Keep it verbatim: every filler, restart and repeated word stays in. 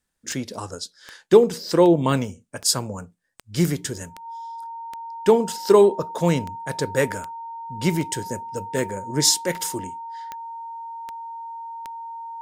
treat others. Don't throw money at someone. Give it to them. Don't throw a coin at a beggar. Give it to the, the beggar respectfully.